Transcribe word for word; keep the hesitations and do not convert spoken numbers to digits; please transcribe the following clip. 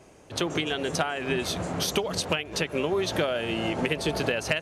To bilerne tager et stort spring teknologisk og med hensyn til deres